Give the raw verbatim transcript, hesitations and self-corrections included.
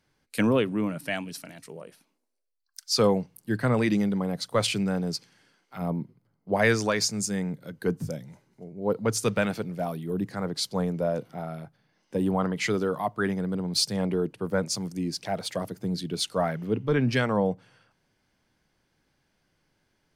can really ruin a family's financial life. So you're kind of leading into my next question then is, um, why is licensing a good thing? What, what's the benefit and value? You already kind of explained that uh, that you want to make sure that they're operating at a minimum standard to prevent some of these catastrophic things you described. But, but in general,